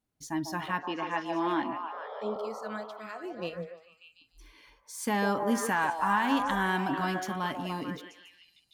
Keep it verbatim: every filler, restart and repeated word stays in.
I'm so happy to have you on. Thank you so much for having me. So, Lisa, I am going to let you